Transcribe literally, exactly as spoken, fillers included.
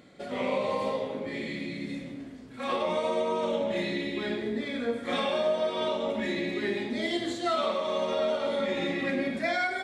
Call me, call me, when you need a friend. Call me, when you need a show. When you tell